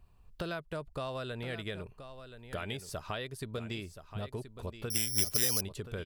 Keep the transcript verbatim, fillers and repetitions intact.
కొత్త ల్యాప్టాప్ కావాలని అడిగాను, కానీ సహాయక సిబ్బంది నాకు కొత్తది ఇవ్వలేమని చెప్పారు.